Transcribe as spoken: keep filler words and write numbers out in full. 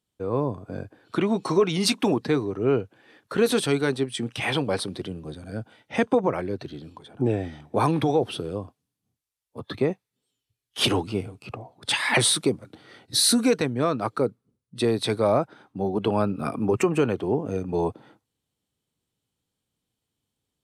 요. 예. 그리고 그걸 인식도 못해요 그거를. 그래서 저희가 이제 지금 계속 말씀드리는 거잖아요. 해법을 알려드리는 거잖아요. 네. 왕도가 없어요. 어떻게? 기록이에요 기록. 잘 쓰게만. 쓰게 되면 아까 이제 제가 뭐 그동안 뭐 좀 전에도 예, 뭐